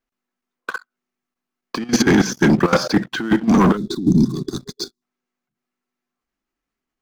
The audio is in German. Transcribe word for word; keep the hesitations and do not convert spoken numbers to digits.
Diese ist in Plastiktüten oder Tuben verpackt.